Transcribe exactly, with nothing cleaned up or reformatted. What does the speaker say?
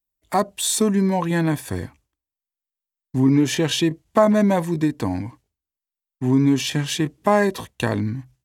absolument rien à faire. Vous ne cherchez pas même à vous détendre. Vous ne cherchez pas à être calme.